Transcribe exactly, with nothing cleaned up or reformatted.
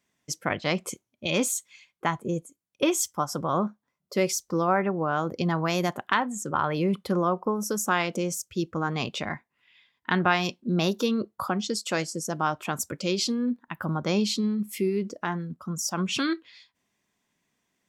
this project is that it is possible to explore the world in a way that adds value to local societies, people, and nature. And by making conscious choices about transportation, accommodation, food, and consumption,